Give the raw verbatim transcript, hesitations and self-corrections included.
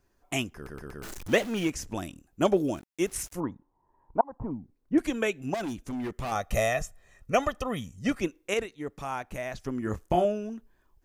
Anchor. Let me explain. Number one, it's free. Number two, you can make money from your podcast. Number three, you can edit your podcast from your phone